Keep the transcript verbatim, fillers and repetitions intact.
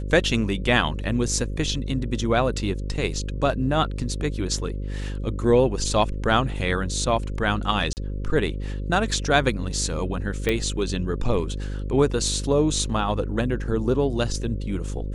fetchingly gowned and with sufficient individuality of taste, but not conspicuously. A girl with soft brown hair and soft brown eyes, pretty, not extravagantly so when her face was in repose, but with a slow smile that rendered her little less than beautiful.